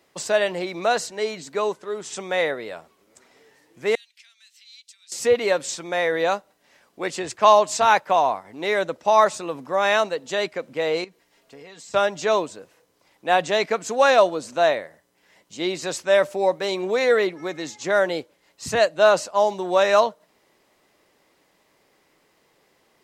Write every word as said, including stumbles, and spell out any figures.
said, and he must needs go through Samaria. Then cometh he to a city of Samaria, which is called Sychar, near the parcel of ground that Jacob gave to his son Joseph. Now Jacob's well was there. Jesus, therefore, being wearied with his journey, sat thus on the well.